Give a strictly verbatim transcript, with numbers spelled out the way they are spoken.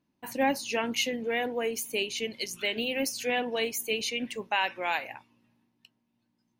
Hathras Junction railway station is the nearest railway station to Baghraya.